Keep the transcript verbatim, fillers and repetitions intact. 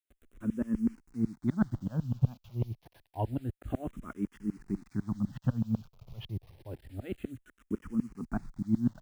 And then in the other video, you can actually, I'm going to talk about each of these features. I'm going to show you, especially for flight simulation, which ones are the best to use